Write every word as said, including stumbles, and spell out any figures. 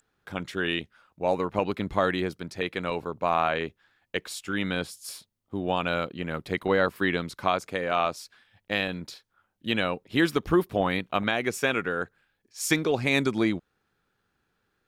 country while the Republican Party has been taken over by extremists who want to, you know, take away our freedoms, cause chaos. And, you know, here's the proof point. A MAGA senator single-handedly